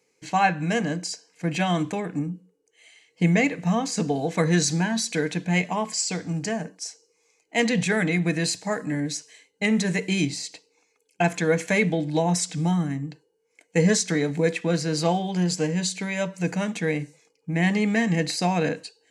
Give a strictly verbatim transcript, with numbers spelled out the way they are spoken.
five minutes for John Thornton. He made it possible for his master to pay off certain debts and to journey with his partners into the East after a fabled lost mine, the history of which was as old as the history of the country. Many men had sought it,